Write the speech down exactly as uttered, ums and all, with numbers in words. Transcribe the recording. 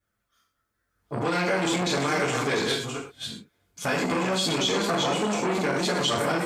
Οπότε αν κάποιος είναι σε Microsoft θέσεις, θα έχει πρόβλημα στην ουσία στα passwords που έχει κρατήσει από Safari